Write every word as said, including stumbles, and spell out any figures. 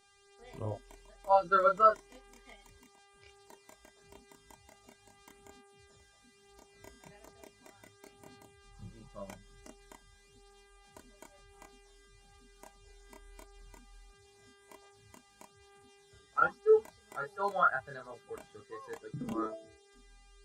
No. I still, I still want F N M L four to showcase it like tomorrow.